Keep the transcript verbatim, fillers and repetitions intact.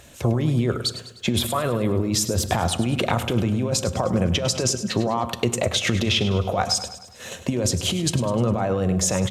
Three years. She was finally released this past week after the U S Department of Justice dropped its extradition request. The U S accused Meng of violating sanctions